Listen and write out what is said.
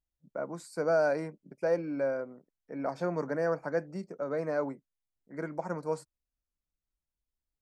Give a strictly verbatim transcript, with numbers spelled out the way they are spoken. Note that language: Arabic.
بقى بص بقى ايه، بتلاقي ال- الاعشاب المرجانيه والحاجات دي تبقى باينه قوي، غير البحر المتوسط.